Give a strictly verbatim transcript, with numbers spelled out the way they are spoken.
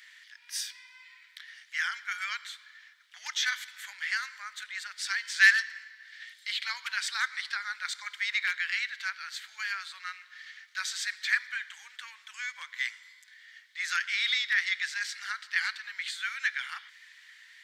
Wir haben gehört, Botschaften vom Herrn waren zu dieser Zeit selten. Ich glaube, das lag nicht daran, dass Gott weniger geredet hat als vorher, sondern dass es im Tempel drunter und drüber ging. Dieser Eli, der hier gesessen hat, der hatte nämlich Söhne gehabt.